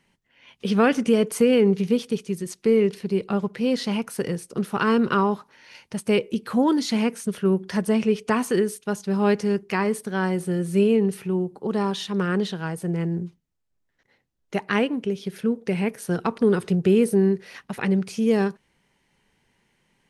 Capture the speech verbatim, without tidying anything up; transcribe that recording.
Ich wollte dir erzählen, wie wichtig dieses Bild für die europäische Hexe ist und vor allem auch, dass der ikonische Hexenflug tatsächlich das ist, was wir heute Geistreise, Seelenflug oder schamanische Reise nennen. Der eigentliche Flug der Hexe, ob nun auf dem Besen, auf einem Tier